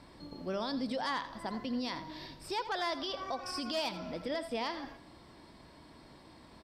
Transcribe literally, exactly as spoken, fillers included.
Golongan tujuh A sampingnya. Siapa lagi? Oksigen. Udah jelas ya.